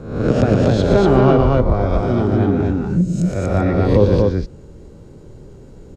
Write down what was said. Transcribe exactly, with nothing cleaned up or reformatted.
Tänään on haipaa enää mennä. Tää on tosisesti.